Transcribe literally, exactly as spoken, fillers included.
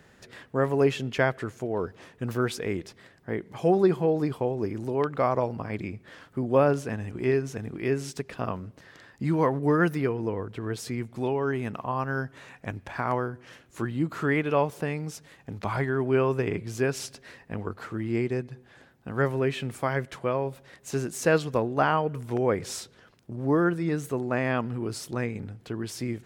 Revelation chapter four and verse eight. Right? Holy, holy, holy, Lord God Almighty, who was and who is and who is to come. You are worthy, O Lord, to receive glory and honor and power, for you created all things, and by your will they exist and were created. And Revelation five twelve says, it says with a loud voice, worthy is the Lamb who was slain to receive